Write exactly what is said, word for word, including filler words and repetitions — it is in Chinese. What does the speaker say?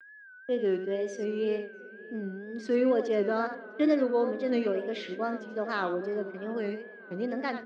对对对，所以嗯，所以我觉得真的如果我们真的有一个时光机的话，我觉得肯定会肯定能干